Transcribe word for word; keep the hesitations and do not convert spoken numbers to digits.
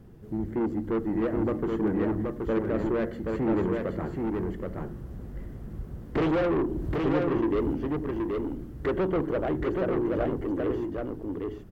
این vizitoti di ambassade per casualmente siguen esclatant. Creieu, senyor president, senyor president, que tot el treball que està realitzant el Congrés